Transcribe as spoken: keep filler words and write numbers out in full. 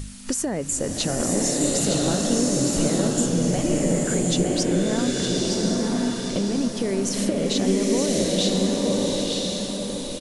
Besides, said Charles, some monkeys and parrots and many other creatures en route, and many curious fish on your voyage.